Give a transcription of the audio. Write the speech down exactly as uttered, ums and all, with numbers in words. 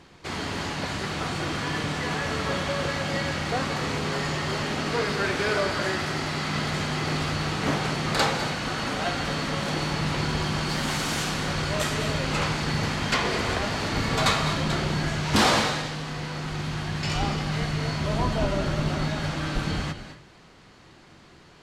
Looking pretty good over here.